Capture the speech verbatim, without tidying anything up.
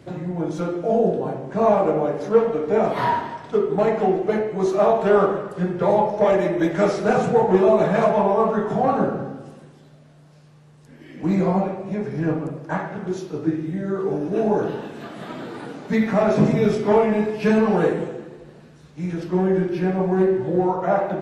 and said, "Oh my God, am I thrilled to death that Michael Vick was out there in dogfighting, because that's what we ought to have on every corner. We ought to give him an Activist of the Year award, because he is going to generate, he is going to generate more activists.